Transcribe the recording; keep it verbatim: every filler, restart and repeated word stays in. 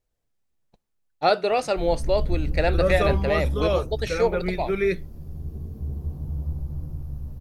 اه الدراسه المواصلات والكلام ده دراسة فعلا تمام، ومواصلات ومواصلات الكلام ده الشغل طبعا. بيدوا لي